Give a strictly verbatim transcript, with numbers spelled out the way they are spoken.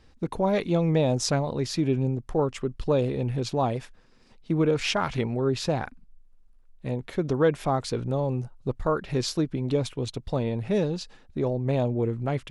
The quiet young man silently seated in the porch would play in his life. He would have shot him where he sat. And could the Red Fox have known the part his sleeping guest was to play in his, the old man would have knifed him.